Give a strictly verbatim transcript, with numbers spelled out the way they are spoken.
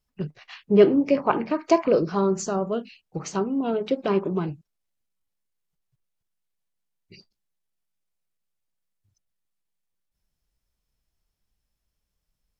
những cái khoảnh khắc chất lượng hơn so với cuộc sống trước đây của mình.